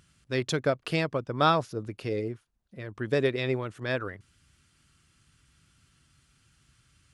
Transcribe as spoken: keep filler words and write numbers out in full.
They took up camp at the mouth of the cave and prevented anyone from entering.